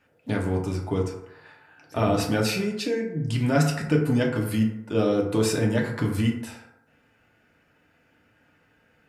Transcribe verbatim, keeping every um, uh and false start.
Волата за което? А, смяташ ли, че гимнастиката е по някакъв вид, т.е. е някакъв вид